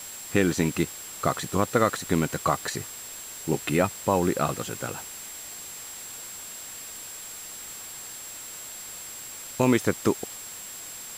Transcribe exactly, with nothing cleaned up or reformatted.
Helsinki, kaksituhattakaksikymmentäkaksi. Lukija Pauli Aaltosetälä. Omistettu